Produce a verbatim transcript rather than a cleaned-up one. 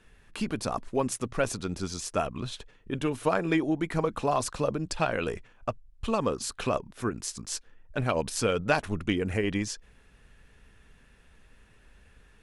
Keep it up once the precedent is established, until finally it will become a class club entirely, a plumbers' club, for instance. And how absurd that would be in Hades.